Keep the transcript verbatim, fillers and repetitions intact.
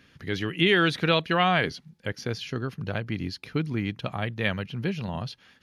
because your ears could help your eyes. Excess sugar from diabetes could lead to eye damage and vision loss.